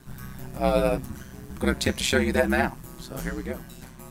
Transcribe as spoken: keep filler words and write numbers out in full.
Uh, I'm going to attempt to show you that now. So here we go.